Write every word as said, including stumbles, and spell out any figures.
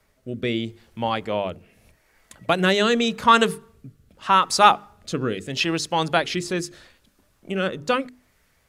will be my God. But Naomi kind of harps up to Ruth, and she responds back. She says, you know, don't